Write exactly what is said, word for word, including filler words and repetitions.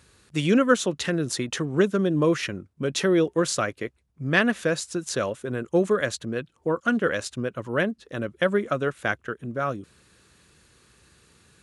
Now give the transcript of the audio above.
The universal tendency to rhythm in motion, material or psychic, manifests itself in an overestimate or underestimate of rent and of every other factor in value.